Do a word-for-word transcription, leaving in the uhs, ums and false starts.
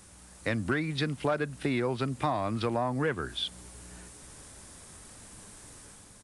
and breeds in flooded fields and ponds along rivers.